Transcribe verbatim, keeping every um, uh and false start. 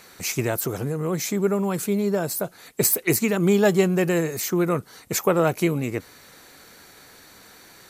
Eskidatzu, xiberon nuai fini da, ez da, ez gira mila jendere xuberon eskuara dakiunik.